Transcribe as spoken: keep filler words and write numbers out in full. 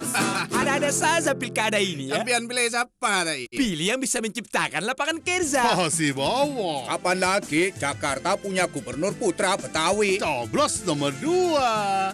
Ada-ada saja pilkada ini ya. Champion pilih siapa tadi? Pilih yang bisa menciptakan lapangan kerja. Masih bawa. Kapan lagi Jakarta punya gubernur putra Betawi? Coblos nomor dua.